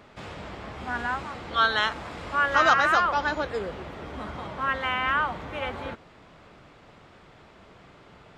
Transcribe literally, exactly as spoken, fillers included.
งอนแล้วงอนแล้วเขาบอกให้ส่งกล้องให้คนอื่นงอนแล้วพี่เดชิ